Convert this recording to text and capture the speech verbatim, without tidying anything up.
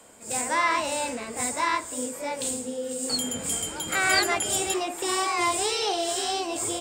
Jawaye na tadati samidi. Ama kiri nyesi kiri nyesi